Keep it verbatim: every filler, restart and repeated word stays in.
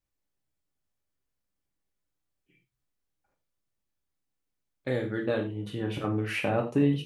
É verdade, a gente achava meio chato e